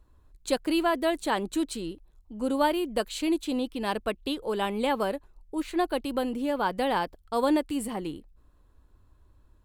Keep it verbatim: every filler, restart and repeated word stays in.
चक्रीवादळ चांचूची गुरुवारी दक्षिण चिनी किनारपट्टी ओलांडल्यावर उष्णकटिबंधीय वादळात अवनती झाली.